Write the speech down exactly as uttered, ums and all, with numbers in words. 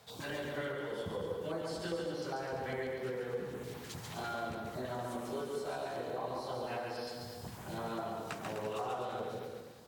and then hurdles. One student side very clearly. Um, and on the flip side, it also has uh, a lot of